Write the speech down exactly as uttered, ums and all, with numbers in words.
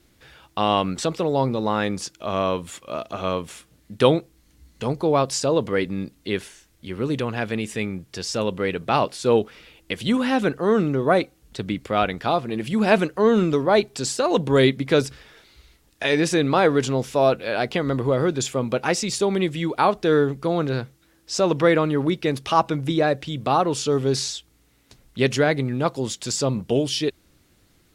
Um, something along the lines of uh, of don't don't go out celebrating if you really don't have anything to celebrate about. So if you haven't earned the right to be proud and confident, if you haven't earned the right to celebrate, because uh, this is my original thought, I can't remember who I heard this from, but I see so many of you out there going to celebrate on your weekends, popping V I P bottle service, yet dragging your knuckles to some bullshit